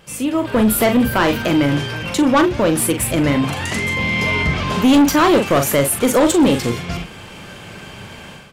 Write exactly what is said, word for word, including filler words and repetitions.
zero point seven five millimeters to one point six millimeters. The entire process is automated.